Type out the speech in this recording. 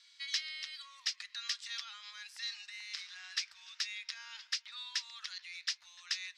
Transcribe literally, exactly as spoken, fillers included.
Esta noche vamos a encender la discoteca. Yo borracho y tu coleta.